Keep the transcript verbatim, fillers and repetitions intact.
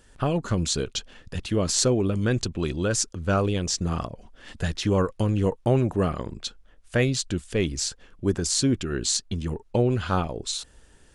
How comes it that you are so lamentably less valiant now, that you are on your own ground, face to face with the suitors in your own house?